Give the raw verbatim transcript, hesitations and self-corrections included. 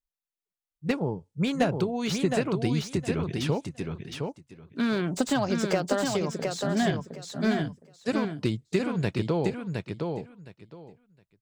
でも、みんな同意してゼロでいいって言ってるわけでしょって言ってるわけでしょうん。そっちの方が日付新しいわけですよね。ゼロって言ってるんだけど、